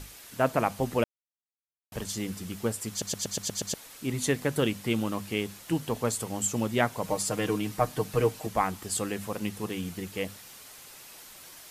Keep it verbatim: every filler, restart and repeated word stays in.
Data la popolarità precedenti di questi i ricercatori temono che tutto questo consumo di acqua possa avere un impatto preoccupante sulle forniture idriche